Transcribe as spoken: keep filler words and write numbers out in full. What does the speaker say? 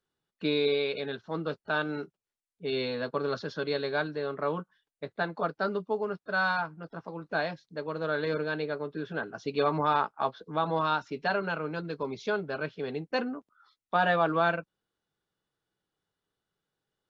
que en el fondo están, eh, de acuerdo a la asesoría legal de don Raúl, están coartando un poco nuestras nuestras facultades de acuerdo a la ley orgánica constitucional. Así que vamos a, a, vamos a citar una reunión de comisión de régimen interno para evaluar